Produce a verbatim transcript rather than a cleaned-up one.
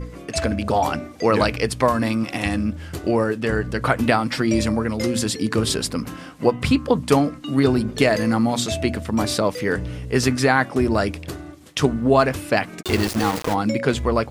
it's going to be gone, or yeah. like it's burning, and or they're they're cutting down trees and we're going to lose this ecosystem. What people don't really get, and I'm also speaking for myself here, is exactly like to what effect it is now gone, because we're like,